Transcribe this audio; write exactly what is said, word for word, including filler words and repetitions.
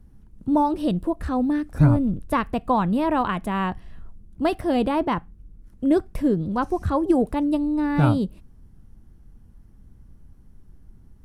มองเห็นพวกเขามากขึ้นจากแต่ก่อนเนี่ยเราอาจจะไม่เคยได้แบบนึกถึงว่าพวกเขาอยู่กันยังไง